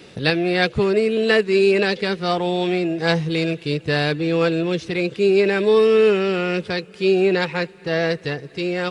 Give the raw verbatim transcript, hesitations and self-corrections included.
لم يكن الذين كفروا من أهل الكتاب والمشركين منفكين حتى تأتي